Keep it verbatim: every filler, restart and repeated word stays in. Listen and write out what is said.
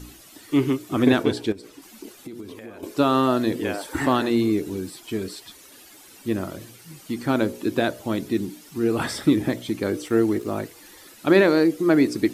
Mm-hmm. I mean, that was just, it was yeah. well done, it yeah. was funny, it was just, you know, you kind of, at that point, didn't realise you'd actually go through with, like, I mean, maybe it's a bit